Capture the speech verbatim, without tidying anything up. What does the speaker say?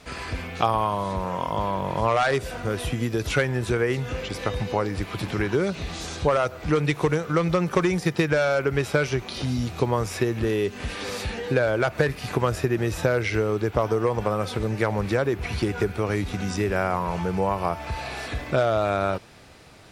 en, en, en live, euh, suivi de Train in the Vein. J'espère qu'on pourra les écouter tous les deux. Voilà, London Calling, c'était la, le message qui commençait les... l'appel qui commençait les messages au départ de Londres pendant la Seconde Guerre mondiale et puis qui a été un peu réutilisé là en mémoire. Euh,